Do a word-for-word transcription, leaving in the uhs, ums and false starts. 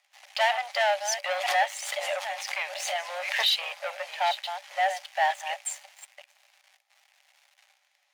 Diamond doves build nests in open scoops and will appreciate open-topped nest baskets.